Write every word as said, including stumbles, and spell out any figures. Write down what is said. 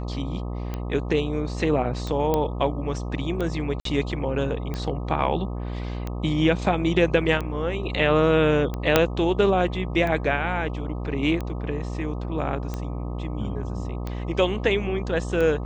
aqui. Eu tenho, sei lá, só algumas primas e uma tia que mora em São Paulo. E a família da minha mãe, ela, ela é toda lá de B H, de Ouro Preto, para esse outro lado, assim, de Minas, assim. Então não tenho muito essa,